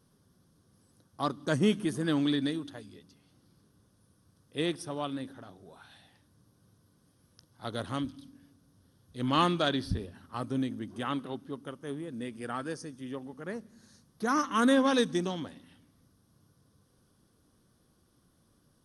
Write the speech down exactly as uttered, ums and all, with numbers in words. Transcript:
और कहीं किसी ने उंगली नहीं उठाई है जी, एक सवाल नहीं खड़ा हुआ है। अगर हम ईमानदारी से आधुनिक विज्ञान का उपयोग करते हुए नेक इरादे से चीजों को करें, क्या आने वाले दिनों में